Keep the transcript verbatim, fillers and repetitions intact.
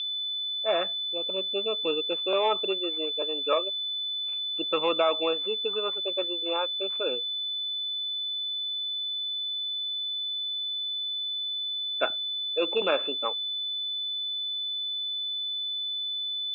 É, exatamente a mesma coisa. A pessoa é uma trickzinha que a gente joga. Tipo, eu vou dar algumas dicas e você tem que adivinhar quem sou eu. Tá. Eu começo então.